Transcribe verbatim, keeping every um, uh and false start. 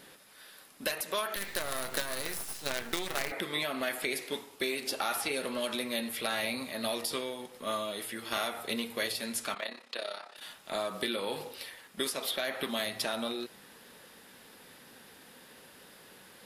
That's about it, uh, guys. Uh, do write to me on my Facebook page, R C Aeromodeling and Flying, and also uh, if you have any questions, comment uh, uh, below. Do subscribe to my channel.